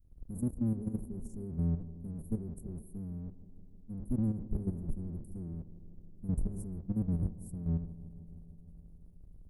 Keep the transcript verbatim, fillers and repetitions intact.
as if my life were shaded and fitted to a frame, and put me at birds without a key, and 'twas like midnight sun.